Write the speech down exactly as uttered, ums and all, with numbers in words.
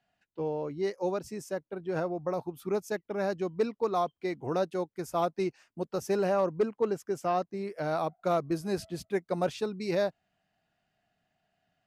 तो ये overseas sector जो है वो बड़ा खूबसूरत सेक्टर है, जो बिल्कुल आपके घोड़ा चौक के साथ ही मुत्तसिल है और बिल्कुल इसके साथ ही अ, आपका बिज़नेस डिस्ट्रिक्ट कमर्शियल भी है।